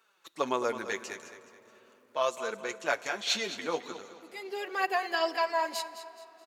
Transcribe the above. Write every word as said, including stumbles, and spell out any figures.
Kutlamalarını bekledi. Bazıları beklerken şiir bile okudu. Bugün durmadan dalgalan